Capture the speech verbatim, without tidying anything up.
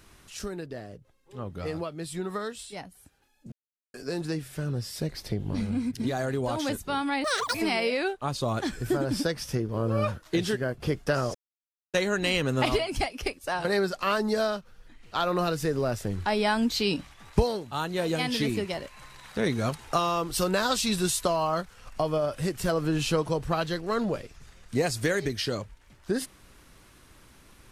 Trinidad. Oh, God. In what, Miss Universe? Yes. Then they found a sex tape on her. Yeah, I already watched Don't it. Don't whisper, I'm right near you. I saw it. They found a sex tape on her, and she got kicked out. Say her name, and then I I'll... didn't get kicked out. Her name is Anya. I don't know how to say the last name. Ayang-Chi. Boom. Anya Ayang-Chi. You'll get it. There you go. Um, so now she's the star of a hit television show called Project Runway. Yes, very big show. This